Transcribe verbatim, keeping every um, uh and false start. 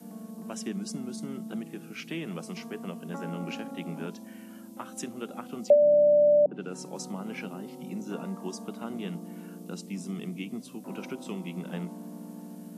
Was wir wissen müssen, damit wir verstehen, was uns später noch in der Sendung beschäftigen wird. achtzehnhundertachtundsiebzig hatte das Osmanische Reich die Insel an Großbritannien, das diesem im Gegenzug Unterstützung gegen ein